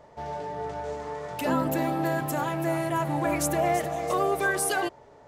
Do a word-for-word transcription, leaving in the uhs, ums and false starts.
Counting the time that I've wasted over some